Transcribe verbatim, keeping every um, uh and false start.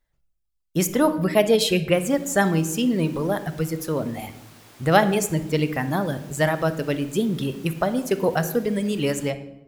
Из трех выходящих газет самой сильной была оппозиционная. Два местных телеканала зарабатывали деньги и в политику особенно не лезли,